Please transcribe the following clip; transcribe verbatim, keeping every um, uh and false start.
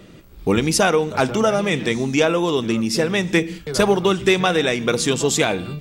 Polemizaron alturadamente en un diálogo donde inicialmente se abordó el tema de la inversión social.